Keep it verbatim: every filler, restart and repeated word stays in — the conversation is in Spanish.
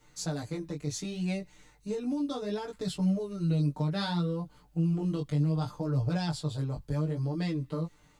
a la gente que sigue. Y el mundo del arte es un mundo enconado, un mundo que no bajó los brazos en los peores momentos.